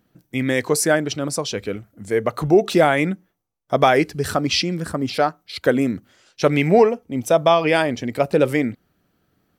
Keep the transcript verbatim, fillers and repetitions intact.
עם כוס יין ב-שנים עשר שקל, ובקבוק יין הבית ב-חמישים וחמישה שקלים. עכשיו ממול נמצא בר יין שנקרא תל אביב.